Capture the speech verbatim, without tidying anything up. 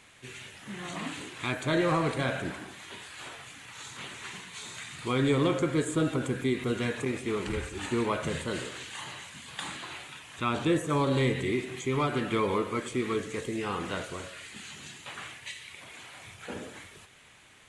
No. I'll tell you how it happened. When you look a bit simple to people, they think you, you do what they tell you. So this old lady, she wasn't old, but she was getting on that way.